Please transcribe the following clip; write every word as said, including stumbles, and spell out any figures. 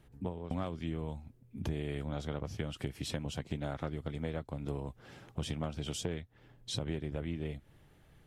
Bo, un audio de unhas grabacións que fixemos aquí na Radio Calimera cando os irmáns de Xosé, Xavier e Davide